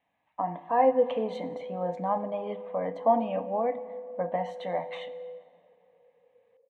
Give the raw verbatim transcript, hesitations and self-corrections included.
On five occasions, he was nominated for a Tony Award for Best Direction.